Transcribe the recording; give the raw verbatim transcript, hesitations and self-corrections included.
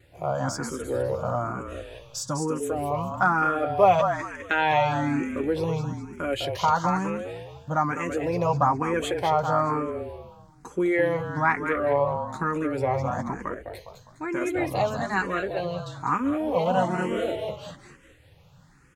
uh, ancestors were uh, stolen from. Uh, but I originally uh, Chicagoan, but I'm an Angelino by way of Chicago, queer, black girl, currently resides in Echo Park. We're neighbors. I live in Atwater Village. Oh, whatever, whatever.